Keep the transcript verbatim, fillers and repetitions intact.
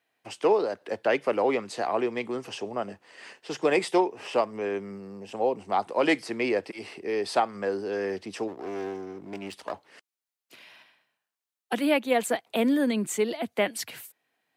forstået, at, at der ikke var lovhjemmel til at aflive mink uden for zonerne, så skulle han ikke stå som, øh, som ordensmagt og legitimere det øh, sammen med øh, de to øh, ministre. Og det her giver altså anledning til, at Dansk